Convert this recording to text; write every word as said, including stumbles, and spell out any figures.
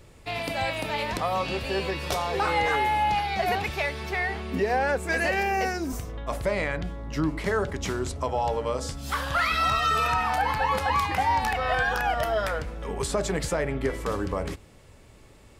So excited. Oh, this is exciting. Is it the caricature? Yes, it is. is. It, A fan drew caricatures of all of us. Oh, it was such an exciting gift for everybody.